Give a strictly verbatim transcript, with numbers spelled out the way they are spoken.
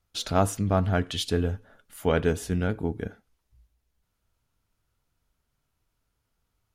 Straßenbahnhaltestelle vor der Synagoge.